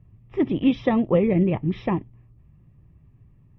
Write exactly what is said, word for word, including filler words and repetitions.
自己一生为人良善，